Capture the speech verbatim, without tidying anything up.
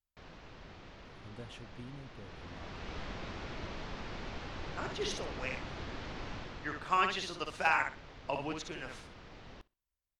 And there shall be no broken. Not just aware. You're conscious of the fact of what's going to